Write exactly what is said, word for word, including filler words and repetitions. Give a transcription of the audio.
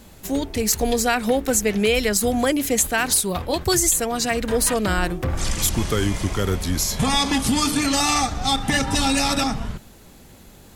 Fúteis como usar roupas vermelhas ou manifestar sua oposição a Jair Bolsonaro. Escuta aí o que o cara disse. Vamos fuzilar a petralhada!